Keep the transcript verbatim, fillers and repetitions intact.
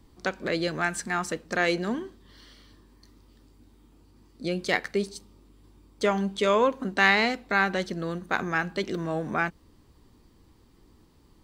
tắc đây dương ban ngao sạch tray núng dương chạc tí trong chốt phần tay pra ta chỉ nôn bạ màn tích là màu bàn